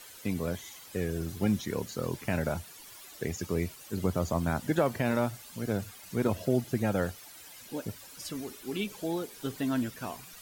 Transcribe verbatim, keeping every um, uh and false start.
English is windshield. So Canada basically is with us on that. Good job, Canada. Way to way to hold together. What? So what, what do you call it? The thing on your car?